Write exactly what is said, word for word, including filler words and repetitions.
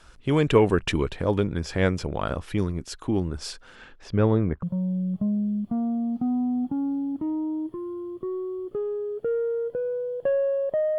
He went over to it, held it in his hands a while, feeling its coolness, smelling the...